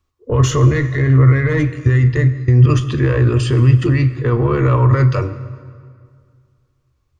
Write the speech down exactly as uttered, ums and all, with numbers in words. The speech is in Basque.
Oso nekez berreraik daiteke industria edo zerbitzurik egoera horretan.